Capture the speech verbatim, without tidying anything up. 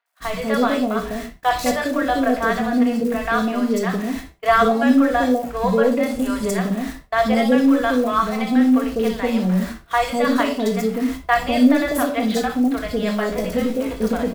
ഹരിത വായ്പ, കർഷകർക്കുള്ള പ്രധാനമന്ത്രി പ്രണാം യോജന, ഗ്രാമങ്ങൾക്കുള്ള ഗോബർധൻ യോജന, നഗരങ്ങൾക്കുള്ള വാഹനങ്ങൾ പൊളിക്കൽ നയം, ഹരിത ഹൈഡ്രജൻ, തണ്ണീർത്തട സംരക്ഷണം തുടങ്ങിയ പദ്ധതികൾ എടുത്തു പറഞ്ഞു.